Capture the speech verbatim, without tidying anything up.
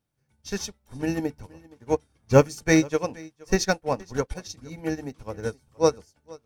칠십구 밀리미터, 그리고 저비스 베이 지역은 세 시간 동안 무려 팔십이 밀리미터가 내려 쏟아졌습니다.